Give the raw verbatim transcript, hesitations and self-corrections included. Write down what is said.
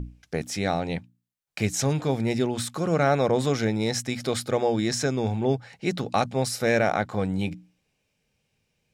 špeciálne. Keď slnko v nedeľu skoro ráno rozoženie z týchto stromov jesennú hmlu, je tu atmosféra ako nikdy.